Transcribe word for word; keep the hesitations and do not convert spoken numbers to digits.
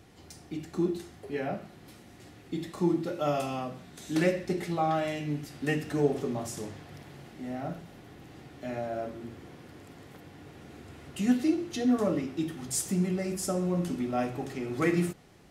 It could, yeah. It could uh, let the client let go of the muscle, yeah. Um, do you think generally it would stimulate someone to be like, okay, ready?